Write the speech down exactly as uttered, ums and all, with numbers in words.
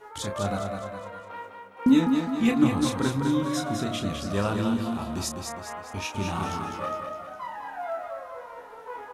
překladatel. Jednoho z prvních skutečně vzdělaných a vyspěštěnářů.